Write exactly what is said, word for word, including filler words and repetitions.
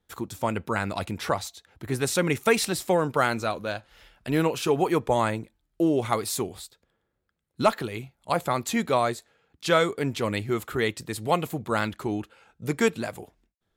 difficult to find a brand that I can trust because there's so many faceless foreign brands out there and you're not sure what you're buying or how it's sourced. Luckily, I found two guys, Joe and Johnny, who have created this wonderful brand called The Good Level.